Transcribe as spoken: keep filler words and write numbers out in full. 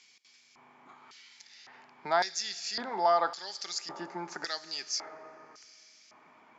найди фильм лара крофт расхитительница гробниц.